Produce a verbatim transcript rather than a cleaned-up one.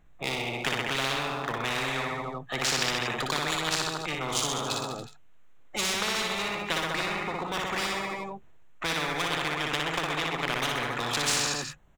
eh, templado, promedio, excelente. Tu camino es y no subas. En Medellín también un poco más frío, pero bueno, yo tengo familia en Bucaramanga, entonces